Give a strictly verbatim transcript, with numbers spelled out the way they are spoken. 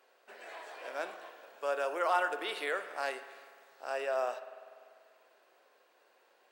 Amen. But uh, we're honored to be here. I, I, uh,